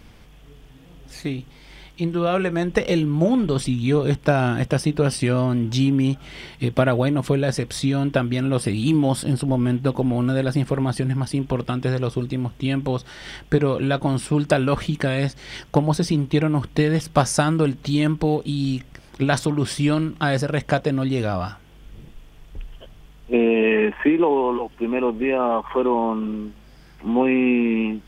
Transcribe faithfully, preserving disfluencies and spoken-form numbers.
Sí, indudablemente el mundo siguió esta, esta situación, Jimmy. eh, Paraguay no fue la excepción, también lo seguimos en su momento como una de las informaciones más importantes de los últimos tiempos, pero la consulta lógica es ¿cómo se sintieron ustedes pasando el tiempo y la solución a ese rescate no llegaba? Eh, sí, lo, los primeros días fueron muy